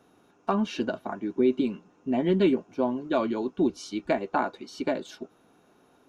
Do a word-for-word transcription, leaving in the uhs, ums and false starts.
当时的法律规定，男人的泳装要由肚脐盖大腿膝盖处。